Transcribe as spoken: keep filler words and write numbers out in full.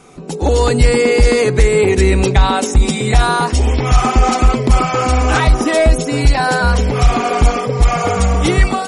Onye berim gasia Aijesia